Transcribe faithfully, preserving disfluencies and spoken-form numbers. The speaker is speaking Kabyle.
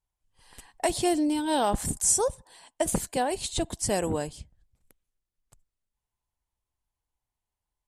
Akal-nni iɣef teṭṭseḍ, ad t-fkeɣ i kečč akked tarwa-k.